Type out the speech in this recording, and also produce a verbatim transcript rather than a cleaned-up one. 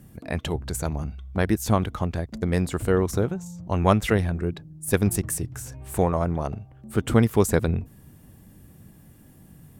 and talk to someone. Maybe it's time to contact the Men's Referral Service on one three hundred, seven six six, four nine one for twenty-four seven